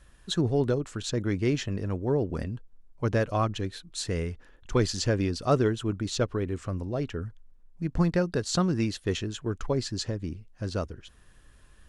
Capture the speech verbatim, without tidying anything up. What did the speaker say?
Those who hold out for segregation in a whirlwind, or that objects, say, twice as heavy as others would be separated from the lighter, we point out that some of these fishes were twice as heavy as others.